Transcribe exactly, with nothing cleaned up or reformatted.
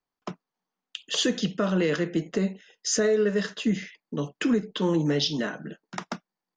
Ceux qui parlaient répétaient: Ça est la vertu, dans tous les tons imaginables.